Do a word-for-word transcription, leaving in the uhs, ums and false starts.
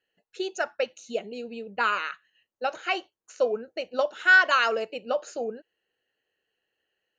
พี่จะไปเขียนรีวิวด่าแล้วให้ศูนย์ติดลบห้าดาวเลยติดลบศูนย์